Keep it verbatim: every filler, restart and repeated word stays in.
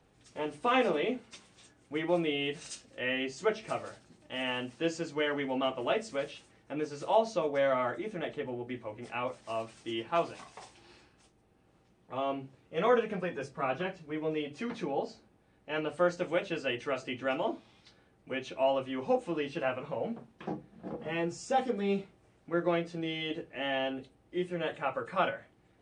And finally, we will need a switch cover. And this is where we will mount the light switch, and this is also where our Ethernet cable will be poking out of the housing. Um, in order to complete this project, we will need two tools, and the first of which is a trusty Dremel, which all of you hopefully should have at home. And secondly, we're going to need an Ethernet copper cutter.